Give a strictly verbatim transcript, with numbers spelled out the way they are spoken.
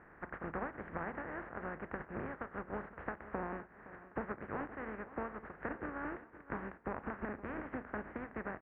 was schon deutlich weiter ist. Also da gibt es mehrere große Plattformen, wo wirklich unzählige Kurse zu finden sind und wo auch nach einem ähnlichen Prinzip wie bei